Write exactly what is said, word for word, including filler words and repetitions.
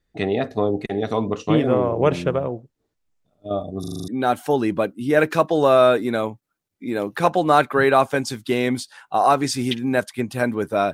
امكانيات، هو امكانياته اكبر شويه من ورشه بقى و... اه not fully, but he had a couple uh you know you know couple not great offensive games. Uh, obviously he didn't have to contend with uh